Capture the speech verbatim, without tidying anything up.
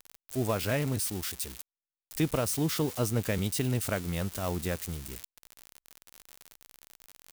Уважаемый слушатель, ты прослушал ознакомительный фрагмент аудиокниги.